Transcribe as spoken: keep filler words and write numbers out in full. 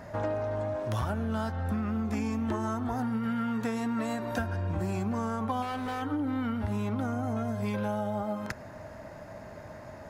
බලත් බිම මන්දෙනෙත බිම බලන් හිනහිලා